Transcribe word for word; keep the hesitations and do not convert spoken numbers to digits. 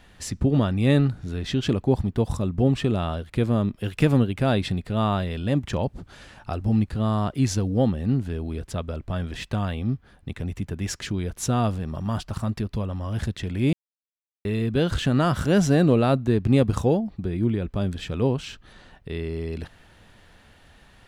סיפור מעניין, זה שיר שלקוח מתוך אלבום של ההרכב אמריקאי שנקרא Lamb Chop. האלבום נקרא Is a Woman, והוא יצא ב-אלפיים ושתיים. אני קניתי את הדיסק שהוא יצא, וממש תחנתי אותו על המערכת שלי. בערך שנה אחרי זה נולד בני הבכור, ביולי אלפיים ושלוש.